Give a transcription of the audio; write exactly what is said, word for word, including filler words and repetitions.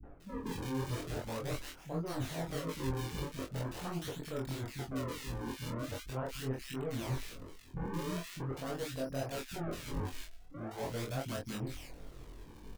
That might mean